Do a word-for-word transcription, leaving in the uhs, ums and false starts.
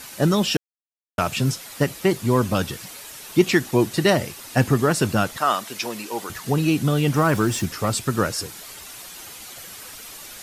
and they'll show options that fit your budget. Get your quote today at Progressive dot com to join the over twenty-eight million drivers who trust Progressive.